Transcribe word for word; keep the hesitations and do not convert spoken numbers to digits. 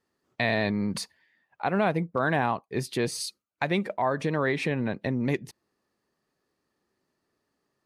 And I don't know. I think burnout is just, I think our generation and, and